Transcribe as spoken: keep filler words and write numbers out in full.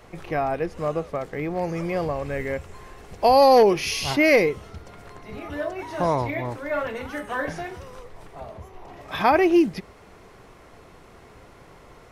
God, this motherfucker. He won't leave me alone, nigga. Oh, shit. Did he really just oh, tier well. three on an injured person? Oh. How did he do